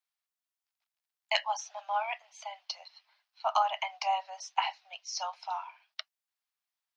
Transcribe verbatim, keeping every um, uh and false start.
It was the moral incentive for all the endeavours I have made so far.